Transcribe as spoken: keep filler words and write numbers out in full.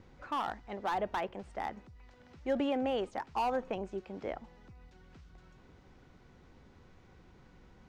car and ride a bike instead. You'll be amazed at all the things you can do.